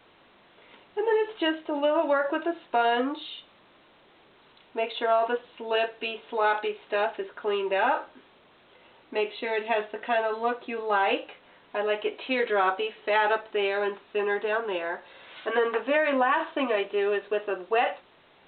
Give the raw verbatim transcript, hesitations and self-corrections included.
And then it's just a little work with a sponge. Make sure all the slippy, sloppy stuff is cleaned up. Make sure it has the kind of look you like. I like it teardroppy, fat up there and thinner down there. And then the very last thing I do is with a wet